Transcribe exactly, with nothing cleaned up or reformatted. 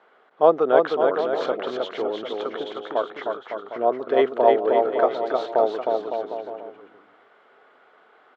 On the next morning, Septimus Jones took his departure, and on the day following, Augustus followed him.